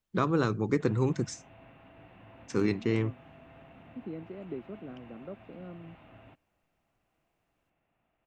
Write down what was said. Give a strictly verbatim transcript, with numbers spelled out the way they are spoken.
Đó mới là một cái tình huống thực s sự dành cho em. Thế thì em sẽ đề xuất là giám đốc sẽ, ưm